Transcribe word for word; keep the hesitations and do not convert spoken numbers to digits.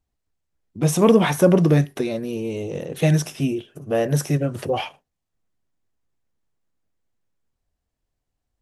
بس برضه بحسها برضه بقت يعني فيها ناس كتير بقى، ناس كتير بقى بتروح.